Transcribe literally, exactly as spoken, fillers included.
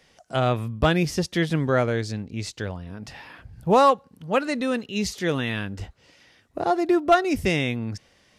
of bunny sisters and brothers in Easterland. Well, what do they do in Easterland? Well, they do bunny things.